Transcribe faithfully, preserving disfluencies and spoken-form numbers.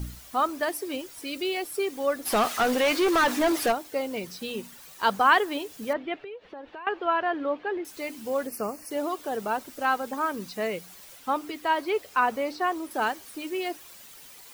हम दसवीं CBSE board से अंग्रेजी माध्यम से कयने छी आ बारहवीं यद्यपि सरकार द्वारा लोकल स्टेट बोर्ड से सेहो करबाक प्रावधान छै। हम पिताजीक आदेशानुसार सीबीएसई